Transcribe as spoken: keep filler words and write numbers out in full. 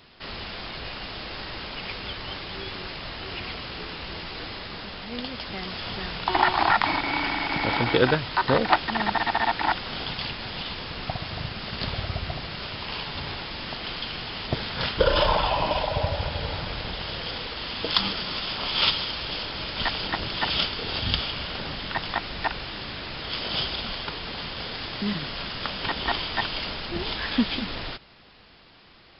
Langsung ke dah. Mau? Hmm.